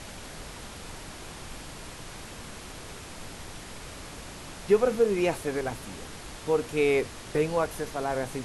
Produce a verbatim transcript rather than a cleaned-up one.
Yo preferiría ser el astillero, porque tengo acceso al área